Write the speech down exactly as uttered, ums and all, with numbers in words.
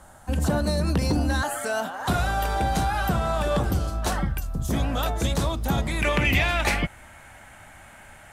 저는 빛났어. 주먹 쥐고 턱을 올려